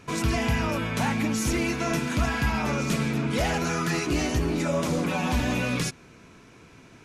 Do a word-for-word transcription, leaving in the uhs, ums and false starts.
Down, I can see the clouds gathering in your eyes.